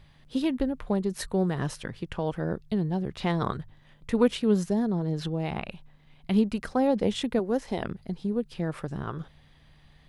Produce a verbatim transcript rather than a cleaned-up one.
He had been appointed schoolmaster, he told her, in another town, to which he was then on his way, and he declared they should go with him, and he would care for them.